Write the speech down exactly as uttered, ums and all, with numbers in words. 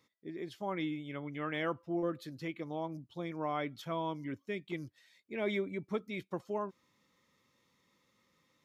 it, it's funny, you know, when you're in airports and taking long plane rides home, you're thinking, you know, you, you put these perform